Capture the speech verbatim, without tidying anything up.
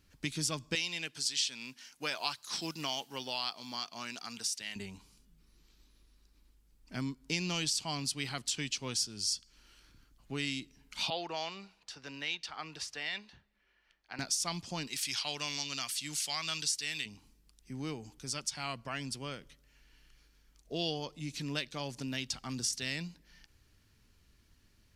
because I've been in a position where I could not rely on my own understanding. And in those times, we have two choices. We hold on to the need to understand, and at some point, if you hold on long enough, you'll find understanding. You will, because that's how our brains work. Or you can let go of the need to understand